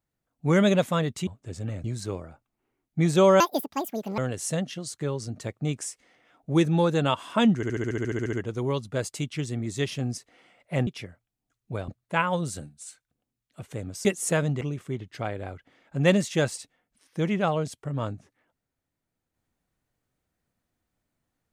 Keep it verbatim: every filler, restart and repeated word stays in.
Where am I going to find a teacher? There's an answer. Musora. Musora is a place where you can learn essential skills and techniques with more than a hundred of the world's best teachers and musicians and teacher. Well, thousands of famous. Get seven days free to try it out. And then it's just thirty dollars per month.